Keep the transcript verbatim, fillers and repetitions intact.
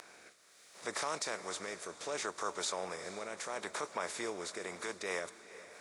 The content was made for pleasure purpose only, and when I tried to cook my feel was getting good day after